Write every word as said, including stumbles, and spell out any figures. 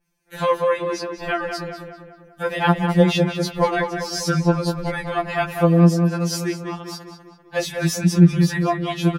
Covering is imperative, and the application of this product is as simple as putting on headphones and then a sleep mask as you listen to music on each of the